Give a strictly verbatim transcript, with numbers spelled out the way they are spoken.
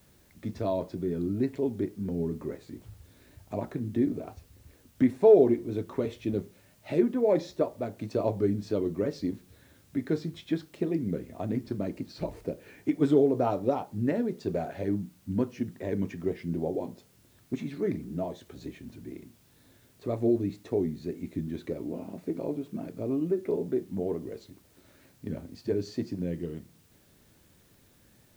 guitar to be a little bit more aggressive. And I can do that. Before, it was a question of, how do I stop that guitar being so aggressive? Because it's just killing me. I need to make it softer. It was all about that. Now it's about how much, how much aggression do I want? Which is really a nice position to be in. To have all these toys that you can just go, well, I think I'll just make that a little bit more aggressive. You know, instead of sitting there going,